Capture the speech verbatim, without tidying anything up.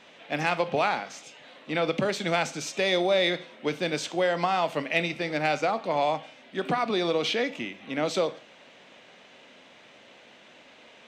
and have a blast. You know, the person who has to stay away within a square mile from anything that has alcohol, you're probably a little shaky, you know? So